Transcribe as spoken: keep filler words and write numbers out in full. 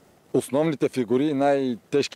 Основните фигури и най-тежки